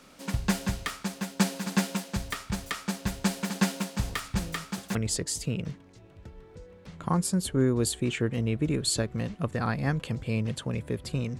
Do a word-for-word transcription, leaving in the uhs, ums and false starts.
twenty sixteen. Constance Wu was featured in a video segment of the I Am campaign in twenty fifteen.